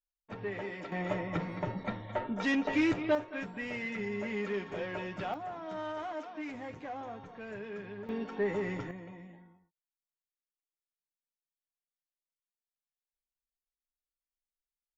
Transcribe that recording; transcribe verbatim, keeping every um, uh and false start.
जिनकी तकदीर बढ़ जाती है क्या करते हैं।